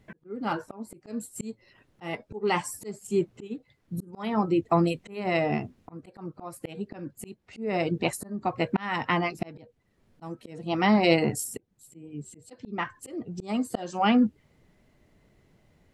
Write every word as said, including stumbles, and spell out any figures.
dans le fond, c'est comme si euh, pour la société, du moins, on, est, on, était, euh, on était comme considéré comme, tu sais, plus euh, une personne complètement analphabète. Donc, vraiment, euh, c'est, c'est, c'est ça. Puis Martine vient se joindre